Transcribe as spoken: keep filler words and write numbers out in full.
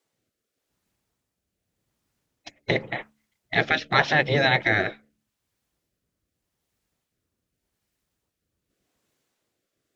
É, é, faz parte da vida, né, cara?